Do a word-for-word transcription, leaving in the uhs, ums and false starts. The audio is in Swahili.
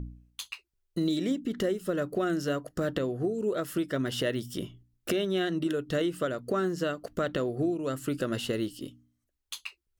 Ni lipi taifa la kwanza kupata uhuru Afrika Mashariki? Kenya ndilo taifa la kwanza kupata uhuru Afrika Mashariki.